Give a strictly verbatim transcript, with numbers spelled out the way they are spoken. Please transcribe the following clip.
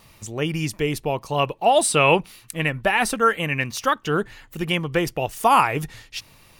Ladies Baseball Club, also an ambassador and an instructor for the game of baseball five.